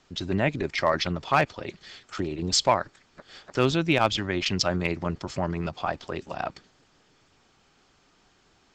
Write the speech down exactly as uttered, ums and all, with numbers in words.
to the negative charge on the pie plate, creating a spark. Those are the observations I made when performing the pie plate lab.